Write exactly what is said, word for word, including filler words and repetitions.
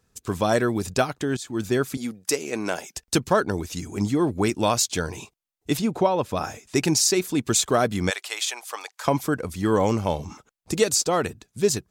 Provider with doctors who are there for you day and night to partner with you in your weight loss journey. If you qualify, they can safely prescribe you medication from the comfort of your own home. To get started, visit